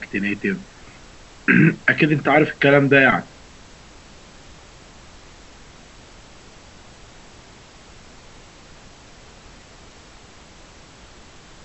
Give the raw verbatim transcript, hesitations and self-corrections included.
نيتف. اكيد انت عارف الكلام ده يعني.